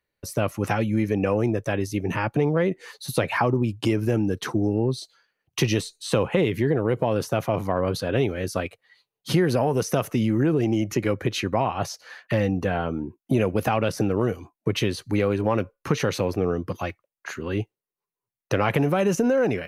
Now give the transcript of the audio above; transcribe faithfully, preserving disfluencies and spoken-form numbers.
stuff without you even knowing that that is even happening, right? So it's like, how do we give them the tools to just, so, hey, if you're going to rip all this stuff off of our website anyway, it's like, here's all the stuff that you really need to go pitch your boss. And, um, you know, without us in the room, which is, we always want to push ourselves in the room, but like truly, they're not going to invite us in there anyway.